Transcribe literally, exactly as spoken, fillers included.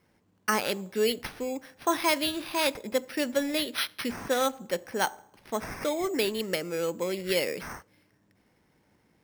I am grateful for having had the privilege to serve the club for so many memorable years.